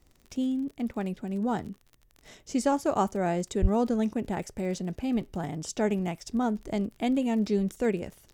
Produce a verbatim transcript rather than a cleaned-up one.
nineteen and twenty twenty-one. She's also authorized to enroll delinquent taxpayers in a payment plan starting next month and ending on June thirtieth.